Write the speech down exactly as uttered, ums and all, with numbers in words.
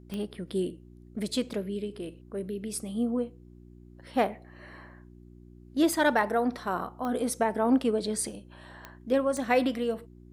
थे क्योंकि विचित्रवीर्य के कोई बेबीज़ नहीं हुए। खैर, ये सारा बैकग्राउंड था और इस बैकग्राउंड की वजह से there was a high degree of